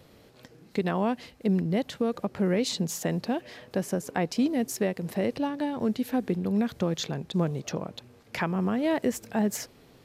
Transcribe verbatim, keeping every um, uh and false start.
Genauer im Network Operations Center, das das I T-Netzwerk im Feldlager und die Verbindung nach Deutschland monitort. Kammermeier ist als